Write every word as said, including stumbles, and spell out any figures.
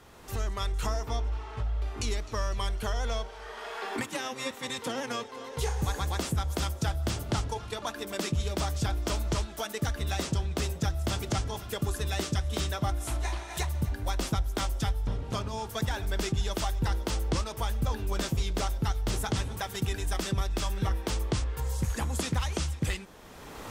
Firm and curve up, ear firm and curl up. Me can't wait for the turn up. What, what, what, stop, stop, chat. Back up your body, me make your back shot. Jump, jump on the cocky like jumping jacks. Let me jack up your pussy like Jackie in a box. What, stop, stop, chat. Turn over, girl, me make your fat cock. Run up and down when you feel black cock. It's a hand that beginnings of me magnum lock.